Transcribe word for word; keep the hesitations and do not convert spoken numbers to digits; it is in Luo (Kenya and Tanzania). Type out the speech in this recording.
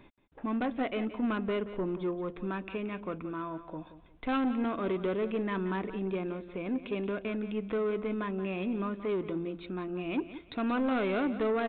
Mombasa en kuma ber kuom jowuoth ma Kenya kod ma oko. Taondno oridore gi nam mar Indian Ocean kendo en gi dho wedhe mang'eny ma oseyudo mich mang'eny, to moloyo dho